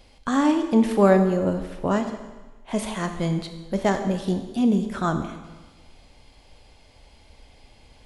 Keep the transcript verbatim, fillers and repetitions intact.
I inform you of what has happened without making any comment.